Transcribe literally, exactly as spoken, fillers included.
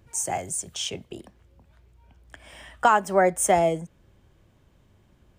says it should be. God's word says,